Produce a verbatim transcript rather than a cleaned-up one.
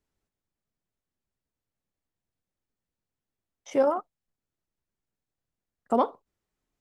Yo, ¿cómo?